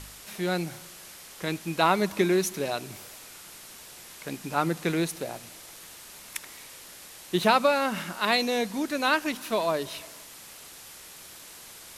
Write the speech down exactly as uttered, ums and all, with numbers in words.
führen, könnten damit gelöst werden. Könnten damit gelöst werden. Ich habe eine gute Nachricht für euch.